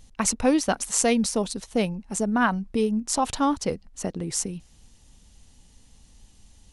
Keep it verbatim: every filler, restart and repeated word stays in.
I suppose that's the same sort of thing as a man being soft-hearted, said Lucy.